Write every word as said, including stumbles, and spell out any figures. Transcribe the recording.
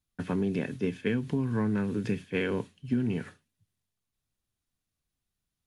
la familia DeFeo por Ronald DeFeo junior